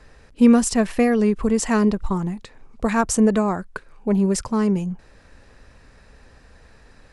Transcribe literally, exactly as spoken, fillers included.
He must have fairly put his hand upon it, perhaps in the dark, when he was climbing.